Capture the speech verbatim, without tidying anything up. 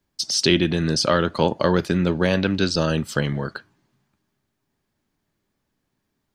stated in this article are within the random design framework.